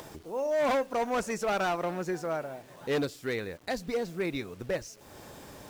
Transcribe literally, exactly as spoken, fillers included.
Oh, promosi suara, promosi suara. In Australia, S B S Radio, the best.